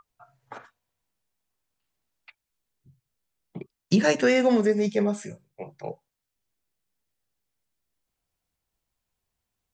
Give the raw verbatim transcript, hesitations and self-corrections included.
意外と英語も全然いけますよ、本当。